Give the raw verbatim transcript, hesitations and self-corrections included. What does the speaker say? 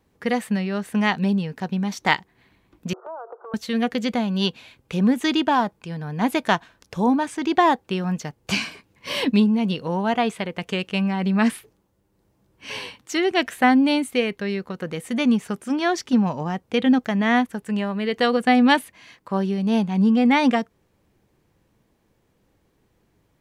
クラスの様子が目に浮かびました。実は私も中学時代にテムズリバーっていうのはなぜかトーマスリバーって読んじゃってみんなに大笑いされた経験があります。中学さんねん生ということですでに卒業式も終わってるのかな。卒業おめでとうございます。こういうね何気ない学